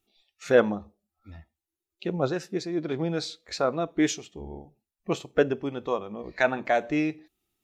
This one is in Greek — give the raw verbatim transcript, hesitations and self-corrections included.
θέμα. Ναι. Και μαζεύτηκε σε δύο-τρεις μήνες ξανά πίσω στο, προς το πέντε που είναι τώρα. No? Κάναν κάτι